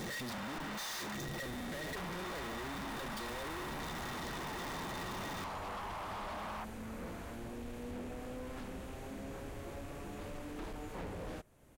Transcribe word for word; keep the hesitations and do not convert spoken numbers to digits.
his boots and beckoned her away again.